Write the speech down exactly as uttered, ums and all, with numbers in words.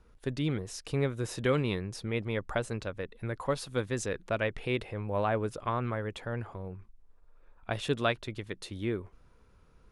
Phedemus, king of the Sidonians, made me a present of it in the course of a visit that I paid him while I was on my return home. I should like to give it to you."